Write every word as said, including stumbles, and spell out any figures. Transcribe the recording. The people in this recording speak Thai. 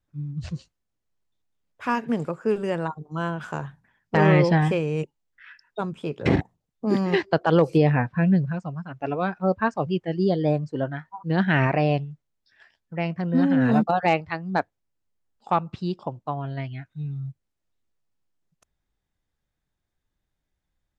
อืม ภาคหนึ่งก็คือเรือนรางมากค่ะเอใช่อโอใช่เคจำผิดแหละอืมแต่ตลกดีอะค่ะภาคหนึ่งภาคสองภาคสามแต่เราว่าเออภาคสองที่อิตาลีอะแรงสุดแล้วนะเนื้อหาแรงแรงทั้งอืเนื้อหาแล้วก็มแรงทั้งแบบความพีคของตอนอะไรเงี้ยอืม